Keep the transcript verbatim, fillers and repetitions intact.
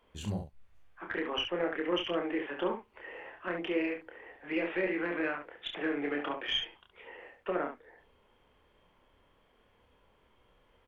Ακριβώς, που είναι ακριβώς το αντίθετο, αν και διαφέρει βέβαια στην αντιμετώπιση. Τώρα,